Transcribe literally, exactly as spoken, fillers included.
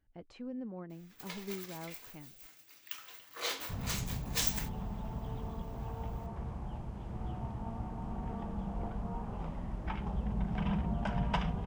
At two in the morning, a halloo roused camp.